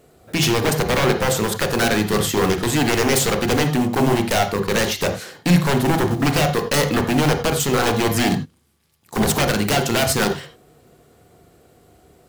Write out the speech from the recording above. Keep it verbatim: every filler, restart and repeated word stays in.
Capisci che queste parole possono scatenare ritorsioni, così viene emesso rapidamente un comunicato che recita: il contenuto pubblicato è l'opinione personale di Ozil. Come squadra di calcio l'Arsenal